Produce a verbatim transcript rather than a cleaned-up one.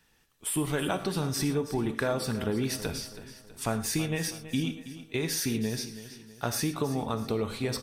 Sus relatos han sido publicados en revistas, fanzines y e-zines, así como antologías